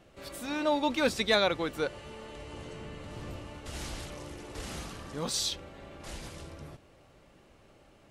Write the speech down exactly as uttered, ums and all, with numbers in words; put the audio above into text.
普通の動きをしてきやがるこいつ。よし、